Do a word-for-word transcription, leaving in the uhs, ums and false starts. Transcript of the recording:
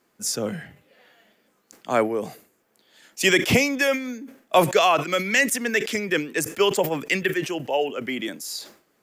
So I will. See, the kingdom of God, the momentum in the kingdom is built off of individual bold obedience.